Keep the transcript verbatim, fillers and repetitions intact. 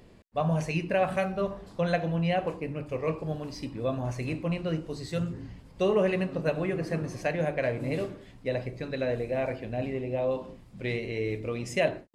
Vamos a seguir trabajando con la comunidad porque es nuestro rol como municipio. Vamos a seguir poniendo a disposición todos los elementos de apoyo que sean necesarios a Carabineros y a la gestión de la delegada regional y delegado pre, eh, provincial.